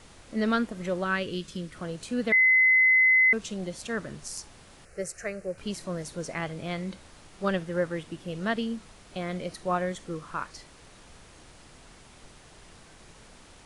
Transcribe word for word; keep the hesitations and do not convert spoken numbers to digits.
In the month of July eighteen twenty-two, there was an approaching disturbance. This tranquil peacefulness was at an end, one of the rivers became muddy, and its waters grew hot.